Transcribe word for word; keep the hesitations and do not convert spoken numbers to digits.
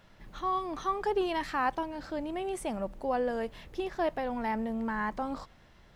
ห้องห้องก็ดีนะคะตอนกลางคืนนี่ไม่มีเสียงรบกวนเลยพี่เคยไปโรงแรมนึงมาตอน